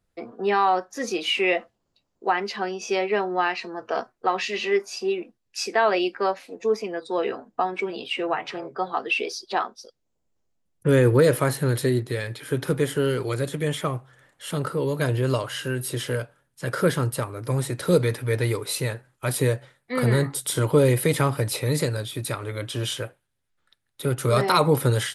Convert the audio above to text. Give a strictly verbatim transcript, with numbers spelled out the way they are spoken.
你要自己去完成一些任务啊什么的，老师只是起起到了一个辅助性的作用，帮助你去完成更好的学习，这样子。对，我也发现了这一点，就是特别是我在这边上上课，我感觉老师其实在课上讲的东西特别特别的有限，而且可能嗯，只会非常很浅显的去讲这个知识，就主要大对，部分的时